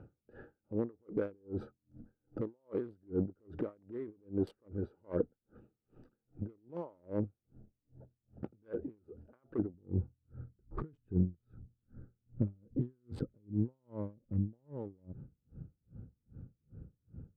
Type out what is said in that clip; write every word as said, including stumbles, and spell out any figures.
I wonder what that is. The law is good because God gave it and it's from his heart. The law that is applicable to Christians uh, is a law, a moral law